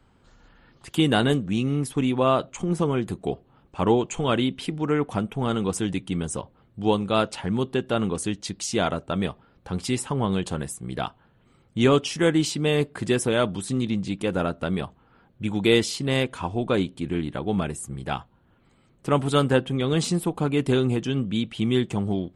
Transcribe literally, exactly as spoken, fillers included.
특히 나는 윙 소리와 총성을 듣고 바로 총알이 피부를 관통하는 것을 느끼면서 무언가 잘못됐다는 것을 즉시 알았다며 당시 상황을 전했습니다. 이어 출혈이 심해 그제서야 무슨 일인지 깨달았다며 미국에 신의 가호가 있기를 이라고 말했습니다. 트럼프 전 대통령은 신속하게 대응해준 미 비밀 경호국